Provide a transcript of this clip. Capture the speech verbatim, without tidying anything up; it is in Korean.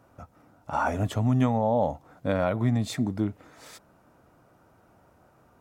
아, 이런 전문 용어 예, 알고 있는 친구들